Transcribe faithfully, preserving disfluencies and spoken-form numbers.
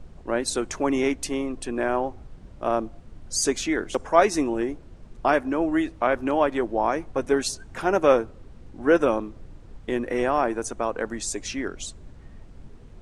right? So twenty eighteen to now, um, six years. Surprisingly, I have no re I have no idea why, but there's kind of a rhythm in A I that's about every six years.